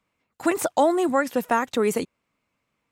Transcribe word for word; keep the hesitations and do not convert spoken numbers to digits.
Quince only works with factories that